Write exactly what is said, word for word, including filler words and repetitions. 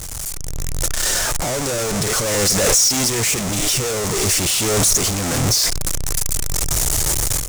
Argo declares that Caesar should be killed if he shields the humans.